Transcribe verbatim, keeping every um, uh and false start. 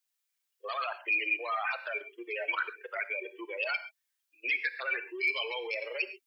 labadaas nin waa hatta la duugaya maqribka bacda la duugaya ninka kalena gooli baa loo weeraray